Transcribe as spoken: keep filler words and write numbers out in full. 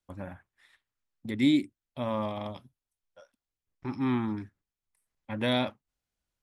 Nah, jadi eh, mm-mm, ada